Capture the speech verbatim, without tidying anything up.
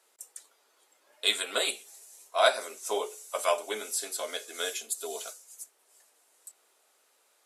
Even me. I haven't thought of other women since I met the merchant's daughter.